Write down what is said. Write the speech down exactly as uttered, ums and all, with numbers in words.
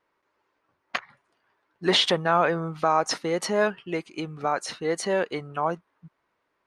Lichtenau im Waldviertel liegt im Waldviertel in Norddeutschland.